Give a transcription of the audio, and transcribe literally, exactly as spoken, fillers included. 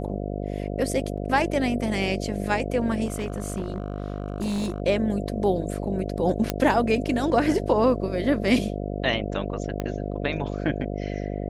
Eu sei que vai ter na internet, vai ter uma receita assim. E é muito bom, ficou muito bom. Pra alguém que não gosta de porco, veja bem. É, então com certeza ficou bem bom.